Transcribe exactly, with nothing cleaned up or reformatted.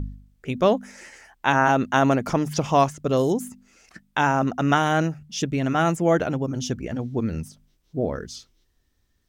people. Um, and when it comes to hospitals, um, a man should be in a man's ward and a woman should be in a woman's ward.